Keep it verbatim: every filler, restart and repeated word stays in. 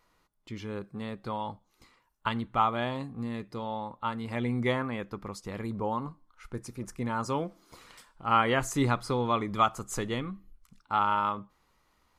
Čiže nie je to ani pavé, nie je to ani Hellingen, je to proste Ribbon, špecifický názov. A jazdci absolvovali dvadsaťsedem a